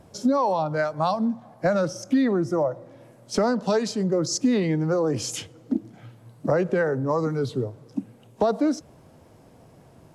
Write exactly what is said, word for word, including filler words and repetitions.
Snow on that mountain and a ski resort. It's the only place you can go skiing in the Middle East, right there in northern Israel. But this